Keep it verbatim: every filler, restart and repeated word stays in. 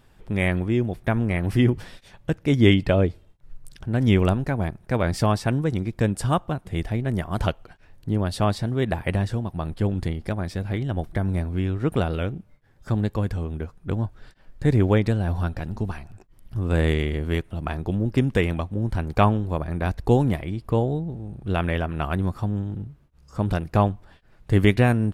ngàn view, một trăm ngàn view, ít cái gì trời. Nó nhiều lắm các bạn. Các bạn so sánh với những cái kênh top á, thì thấy nó nhỏ thật. Nhưng mà so sánh với đại đa số mặt bằng chung thì các bạn sẽ thấy là một trăm ngàn view rất là lớn. Không thể coi thường được, đúng không? Thế thì quay trở lại hoàn cảnh của bạn. Về việc là bạn cũng muốn kiếm tiền, bạn muốn thành công và bạn đã cố nhảy, cố làm này làm nọ nhưng mà không, không thành công. Thì việc ra